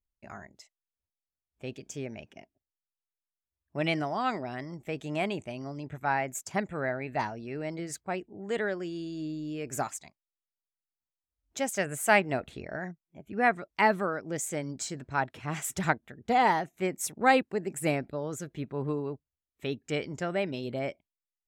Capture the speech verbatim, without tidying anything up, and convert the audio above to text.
They aren't. Fake it till you make it. When in the long run, faking anything only provides temporary value and is quite literally exhausting. Just as a side note here, if you ever, ever listened to the podcast Doctor Death, it's ripe with examples of people who faked it until they made it,